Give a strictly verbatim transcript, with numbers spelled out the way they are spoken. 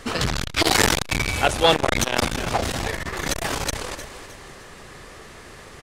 That's one right now.